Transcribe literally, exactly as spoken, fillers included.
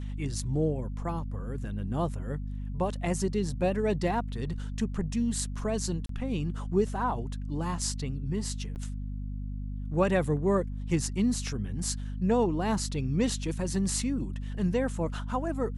is more proper than another, but as it is better adapted to produce present pain without lasting mischief. Whatever were his instruments, no lasting mischief has ensued, and therefore, however